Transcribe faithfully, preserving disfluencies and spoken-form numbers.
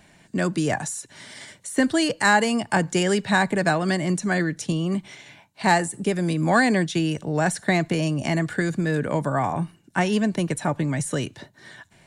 No B S. Simply adding a daily packet of Element into my routine has given me more energy, less cramping, and improved mood overall. I even think it's helping my sleep.